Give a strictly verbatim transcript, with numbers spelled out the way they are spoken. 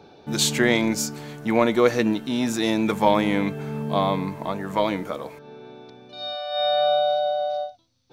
The strings, you want to go ahead and ease in the volume um, on your volume pedal.